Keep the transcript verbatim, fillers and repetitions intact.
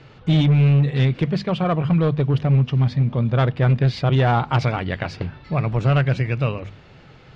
¿Y eh, qué pescados ahora, por ejemplo, te cuesta mucho más encontrar que antes había asgalla casi? Bueno, pues ahora casi que todos.